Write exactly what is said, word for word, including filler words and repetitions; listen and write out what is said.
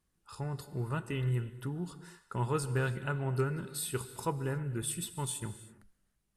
Rentre au vingt-et-unième tour quand Rosberg abandonne sur problème de suspension.